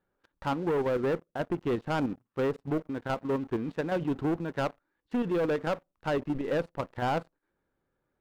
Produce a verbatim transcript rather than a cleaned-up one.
ทั้ง ดับเบิลยู ดับเบิลยู ดับเบิลยู แอปพลิเคชัน Facebook นะครับรวมถึง Channel YouTube นะครับชื่อเดียวเลยครับ Thai พี บี เอส Podcast